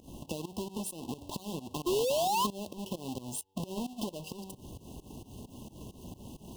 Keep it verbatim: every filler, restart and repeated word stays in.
thirty-three percent with pollen, and candles. Then get a